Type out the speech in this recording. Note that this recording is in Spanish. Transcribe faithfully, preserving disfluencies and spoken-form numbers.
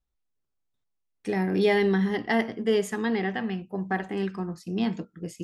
Claro, y además a- de esa manera también comparten el conocimiento, porque si